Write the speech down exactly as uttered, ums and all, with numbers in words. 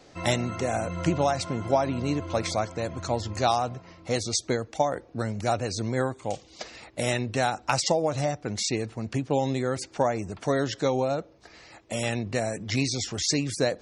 And uh, people ask me, why do you need a place like that? Because God has a spare part room. God has a miracle. And uh, I saw what happens, Sid, when people on the earth pray. The prayers go up, and uh, Jesus receives that